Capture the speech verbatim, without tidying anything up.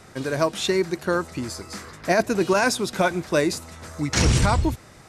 and to help shave the curved pieces. After the glass was cut and placed, we put copper